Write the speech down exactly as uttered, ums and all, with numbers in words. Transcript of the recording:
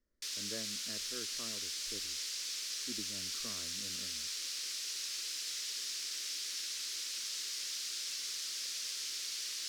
and then at her childish pity, he began crying in earnest.